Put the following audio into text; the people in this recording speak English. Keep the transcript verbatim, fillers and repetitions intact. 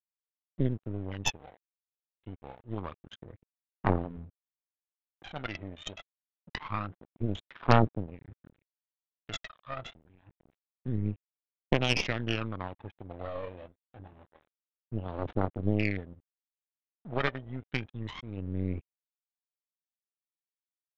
influential people will like your story. Um, somebody who's just constant, who's constantly after me, just constantly after me. Mm-hmm. And I shunned him, and I pushed him away, and, and I, you know, that's not for me, and whatever you think you see in me,